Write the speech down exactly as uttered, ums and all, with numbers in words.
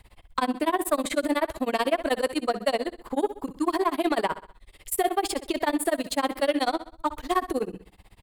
अंतराळ संशोधनात होणाऱ्या प्रगतीबद्दल खूप कुतूहल आहे मला! सर्व शक्यतांचा विचार करणं अफलातून.